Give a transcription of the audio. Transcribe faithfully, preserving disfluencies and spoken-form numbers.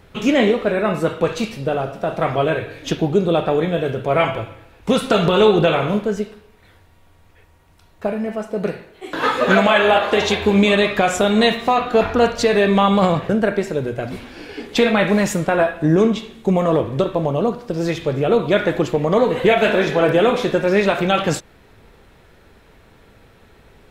Tine, eu care eram zăpăcit de la atâta trambalere și cu gândul la taurinele de pe rampă, pus tămbălăul de la nuntă, zic, care nevastă bre? Numai lapte și cu miere ca să ne facă plăcere, mamă. Între piesele de teatru, cele mai bune sunt alea lungi cu monolog. Doar pe monolog, te trezești pe dialog, iar te culci pe monolog, iar te trezești pe la dialog și te trezești la final când